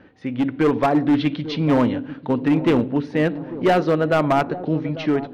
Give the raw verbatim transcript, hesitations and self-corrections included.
seguido pelo Vale do Jequitinhonha, com trinta e um por cento, e a Zona da Mata, com vinte e oito por cento.